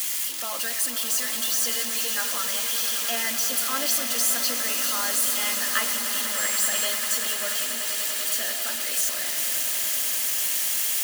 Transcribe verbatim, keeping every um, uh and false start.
Baldrix, in case you're interested in reading up on it, and it's honestly just such a great cause, and I couldn't be more excited to be working to fundraise for it.